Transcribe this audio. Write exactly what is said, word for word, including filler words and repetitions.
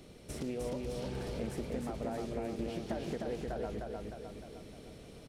el sistema Braille digital que presta la